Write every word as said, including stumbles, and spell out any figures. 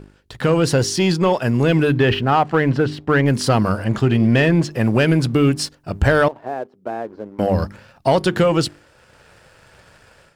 Tecovas has seasonal and limited edition offerings this spring and summer, including men's and women's boots, apparel, hats, bags, and more. All Tecovas